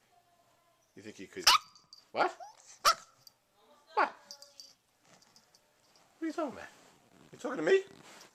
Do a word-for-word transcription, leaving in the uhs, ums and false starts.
You think you could... What? What? What are you talking about? You talking to me?